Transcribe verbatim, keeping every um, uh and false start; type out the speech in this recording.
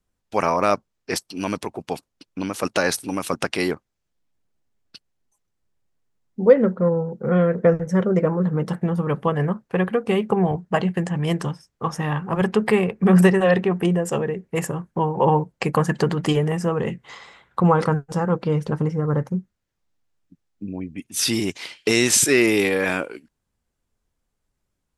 Por ahora esto, no me preocupo, no me falta esto, no me falta aquello. Bueno, con eh, alcanzar, digamos, las metas que nos sobreponen, ¿no? Pero creo que hay como varios pensamientos. O sea, a ver, tú qué, me gustaría saber qué opinas sobre eso, o, o qué concepto tú tienes sobre cómo alcanzar o qué es la felicidad para ti. Muy bien. Sí, es, eh,